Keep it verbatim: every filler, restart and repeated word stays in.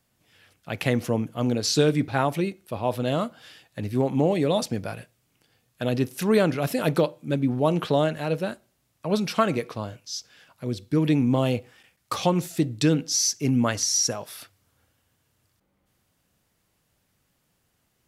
I came from, I'm going to serve you powerfully for half an hour, and if you want more, you'll ask me about it. And I did three hundred. I think I got maybe one client out of that. I wasn't trying to get clients. I was building my confidence in myself.